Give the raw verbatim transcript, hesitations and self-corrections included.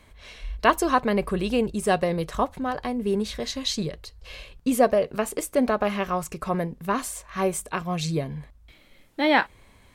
Dazu hat meine Kollegin Isabel Metrop mal ein wenig recherchiert. Isabel, was ist denn dabei herausgekommen? Was heißt arrangieren? Naja,